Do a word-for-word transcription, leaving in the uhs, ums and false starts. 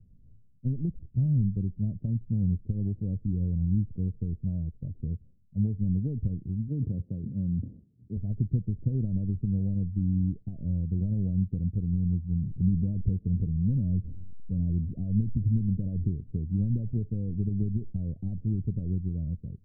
And it looks fine, but it's not functional, and it's terrible for S E O, and I use Squarespace and all that stuff. So I'm working on the WordPress, WordPress site, and if I could put this code on every single one of the uh, the one oh ones that I'm putting in as the, the new blog post that I'm putting in as, then I would I'll make the commitment that I'll do it. So if you end up with a with a widget, I'll absolutely put that widget on our site.